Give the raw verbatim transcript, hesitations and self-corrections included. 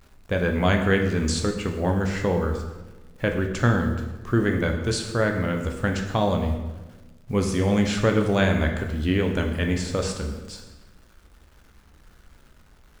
that had migrated in search of warmer shores, had returned, proving that this fragment of the French colony was the only shred of land that could yield them any sustenance.